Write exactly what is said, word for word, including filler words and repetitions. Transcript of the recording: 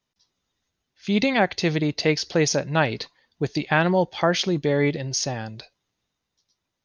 Feeding activity takes place at night, with the animal partially buried in sand.